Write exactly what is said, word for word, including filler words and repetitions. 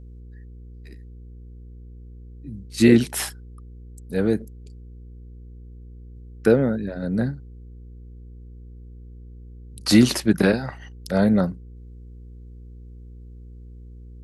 Cilt. Evet. Değil mi yani? Cilt bir de. Aynen.